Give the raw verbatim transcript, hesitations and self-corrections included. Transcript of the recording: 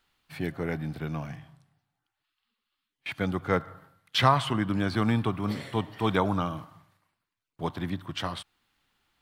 fiecare dintre noi. Și pentru că ceasul lui Dumnezeu nu e totdeauna potrivit cu ceasul